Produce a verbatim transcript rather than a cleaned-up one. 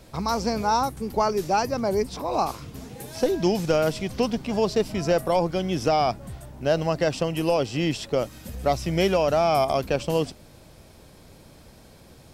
Armazenar com qualidade a merenda escolar. Sem dúvida, acho que tudo que você fizer para organizar, né, numa questão de logística, para se melhorar a questão